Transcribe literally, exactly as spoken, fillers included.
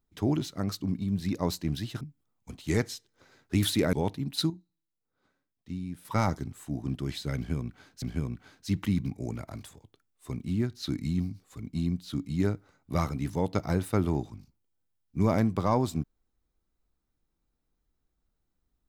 Todesangst um ihn sie aus dem Sicheren? Und jetzt rief sie ein Wort ihm zu? Die Fragen fuhren durch sein Hirn, sein Hirn, sie blieben ohne Antwort. Von ihr zu ihm, von ihm zu ihr waren die Worte all verloren. Nur ein Brausen